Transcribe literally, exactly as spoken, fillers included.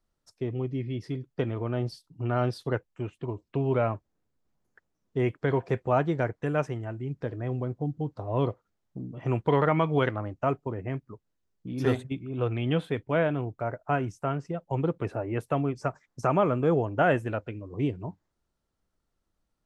que es muy difícil tener una, una infraestructura, eh, pero que pueda llegarte la señal de internet, un buen computador, en un programa gubernamental, por ejemplo, y, sí. los, y los niños se puedan educar a distancia. Hombre, pues ahí está muy, está, estamos hablando de bondades de la tecnología, ¿no?